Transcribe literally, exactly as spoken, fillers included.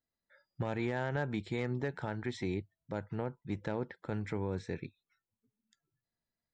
Marianna became the county seat, but not without controversy.